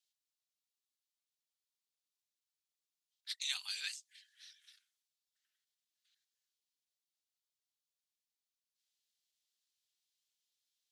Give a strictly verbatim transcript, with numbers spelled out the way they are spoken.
Ya, evet.